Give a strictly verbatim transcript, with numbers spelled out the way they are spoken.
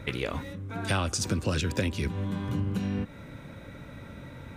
Radio. Alex, it's been a pleasure. Thank you.